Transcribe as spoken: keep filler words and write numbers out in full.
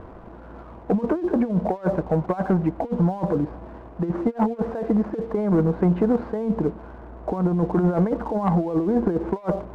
O motorista de um Corsa com placas de Cosmópolis descia a rua sete de setembro, no sentido centro, quando no cruzamento com a rua Luiz Lefloc,